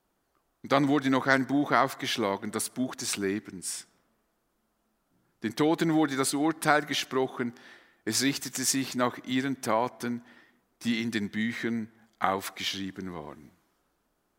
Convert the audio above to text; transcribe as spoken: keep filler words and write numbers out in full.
Und dann wurde noch ein Buch aufgeschlagen, das Buch des Lebens. Den Toten wurde das Urteil gesprochen, es richtete sich nach ihren Taten, die in den Büchern aufgeschrieben waren.